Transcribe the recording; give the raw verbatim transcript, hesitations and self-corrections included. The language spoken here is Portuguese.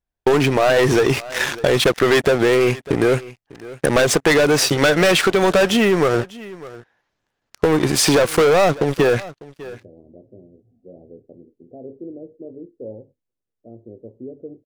bom demais, aí a gente aproveita bem, entendeu? É mais essa pegada assim. Mas México eu tenho vontade de ir, mano. Como, você já foi lá? Como que é? Cara, eu fui no México uma vez só. Assim, eu só fui a Cancún